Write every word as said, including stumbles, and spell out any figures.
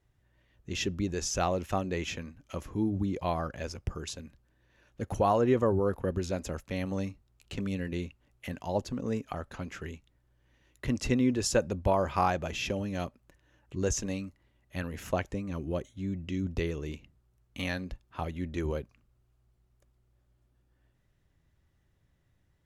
They should be the solid foundation of who we are as a person. The quality of our work represents our family, community, and ultimately our country. Continue to set the bar high by showing up, listening, and reflecting on what you do daily and how you do it.